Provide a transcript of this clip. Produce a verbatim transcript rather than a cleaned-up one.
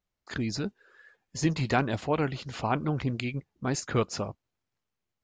Krise sind die dann erforderlichen Verhandlungen hingegen meist kürzer.